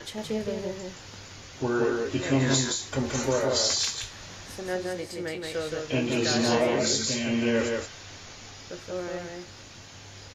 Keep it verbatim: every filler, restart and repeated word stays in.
where it becomes compressed. So now I need to make sure that and does not stand there before I